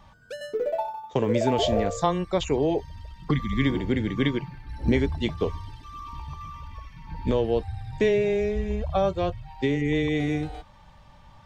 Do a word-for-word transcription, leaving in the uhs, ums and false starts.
この水の芯にはさん箇所をぐりぐりぐりぐりぐりぐりぐりぐり巡っていくと、登って上がって